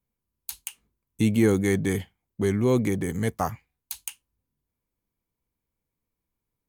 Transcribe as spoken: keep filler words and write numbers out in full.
igi ọ̀gẹ̀dẹ̀ pẹ̀lú ọ̀gẹ̀dẹ̀ mẹ́ta.